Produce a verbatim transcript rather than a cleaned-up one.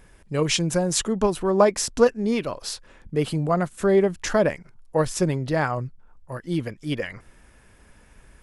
Notions and scruples were like split needles, making one afraid of treading, or sitting down, or even eating.